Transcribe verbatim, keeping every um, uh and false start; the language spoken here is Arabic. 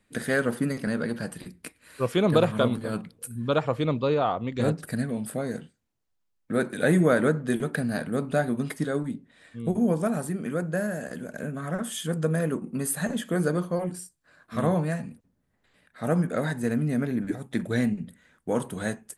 تخيل رافينيا كان هيبقى جاب هاتريك. رافينا يا امبارح نهار كان ابيض. امبارح رافينا مضيع ميجا الواد هاتريك. كان هيبقى اون فاير. الواد، ايوه الواد الواد كان الواد ده جوان كتير قوي. مم. هو والله العظيم الواد ده، الواد... انا ما اعرفش الواد ده ماله، ما يستحقش كوره زي خالص. مم. حرام يعني. حرام يبقى واحد زي لامين يامال اللي بيحط جوان وارتوهات